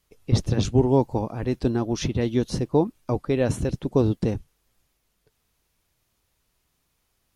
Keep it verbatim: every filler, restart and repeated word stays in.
Estrasburgoko areto nagusira jotzeko aukera aztertuko dute.